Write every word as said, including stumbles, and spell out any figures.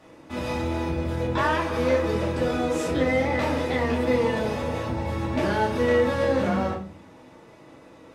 I hear the door slam and feel nothing at all.